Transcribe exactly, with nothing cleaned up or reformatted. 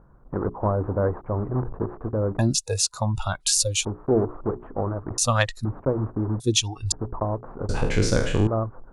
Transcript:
It requires a very strong impetus to go against this compact social force which, on every side, constrains the individual into the paths of heterosexual love,